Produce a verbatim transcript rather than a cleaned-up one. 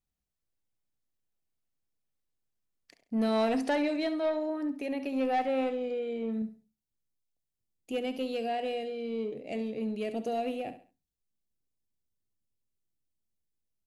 No, no está lloviendo aún, tiene que llegar el, tiene que llegar el, el invierno todavía.